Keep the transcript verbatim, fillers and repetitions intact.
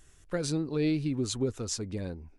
Presently he was with us again.